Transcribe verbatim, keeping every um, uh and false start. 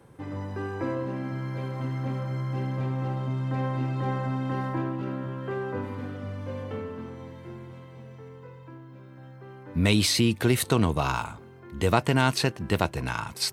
Maisie Cliftonová, devatenáct set devatenáct.